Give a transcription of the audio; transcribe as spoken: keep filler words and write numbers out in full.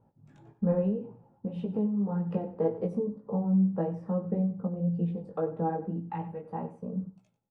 Marie, Michigan market that isn't owned by Sovereign Communications or Darby Advertising.